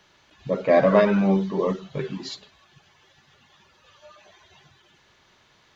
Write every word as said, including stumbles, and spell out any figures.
The caravan moved towards the east.